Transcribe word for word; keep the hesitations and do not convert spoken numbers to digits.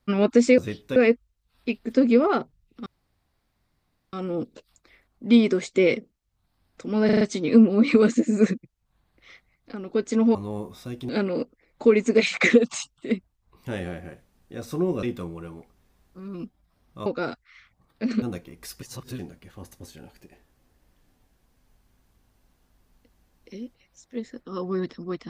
あの私が絶対、行くときは、あの、リードして、友達に有無を言わせず、あの、こっちの方、あの、最近、あの、効率がいいからって言って、はいはいはい。いや、その方がいいと思う、俺も。うん、あ、方が、なんだっけ、エクスプレスパスじゃんだっけ、ファーストパスじゃなくて。え、エクスプレス、あ、覚えて、覚えて